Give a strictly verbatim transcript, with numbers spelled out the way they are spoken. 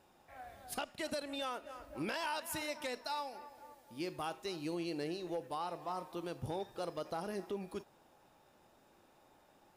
सबके दरमियान। मैं आपसे ये कहता हूं, ये बातें यूं ही नहीं, वो बार बार तुम्हें भौंक कर बता रहे हैं तुम कुछ